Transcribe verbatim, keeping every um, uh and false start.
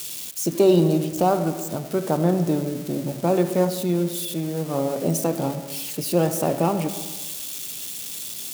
C'était inévitable un peu quand même de de ne pas le faire sur sur, heu, Instagram. Et sur Instagram, je